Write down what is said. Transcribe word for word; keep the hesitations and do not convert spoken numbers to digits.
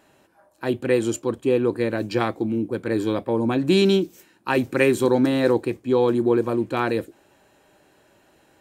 hai preso Sportiello che era già comunque preso da Paolo Maldini, hai preso Romero che Pioli vuole valutare